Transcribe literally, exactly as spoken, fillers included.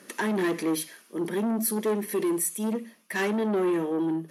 einheitlich und bringen zudem für den Stil keine Neuerungen.